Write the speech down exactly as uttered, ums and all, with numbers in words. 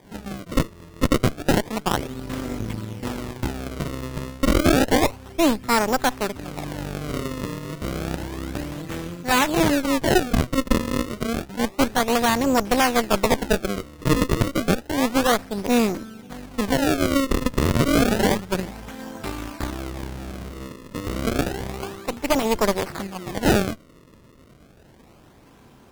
కారంలో కాస్త ఉడికింటారు. రాగి ఏంటంటే ఉప్పు తగలగానే ముద్దలాగా గడ్డగట్టుతుంది, ఈజీగా వస్తుంది. కొద్దిగా నెయ్యి కూడా వేసుకుంటాం.